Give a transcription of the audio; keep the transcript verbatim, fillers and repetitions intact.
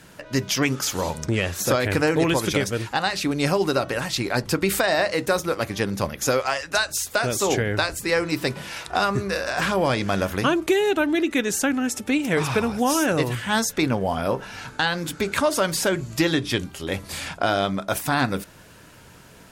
the drink's wrong. Yes, so okay. I can only apologise. And actually, when you hold it up, it actually, uh, to be fair, it does look like a gin and tonic. So uh, that's that's, that's all. True. That's the only thing. Um, uh, how are you, my lovely? I'm good. I'm really good. It's so nice to be here. It's oh, been a while. It has been a while, and because I'm so diligently um, a fan of